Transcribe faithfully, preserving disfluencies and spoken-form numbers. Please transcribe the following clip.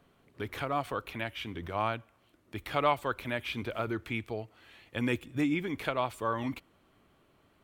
They cut off our connection to God. They cut off our connection to other people. And they, they even cut off our own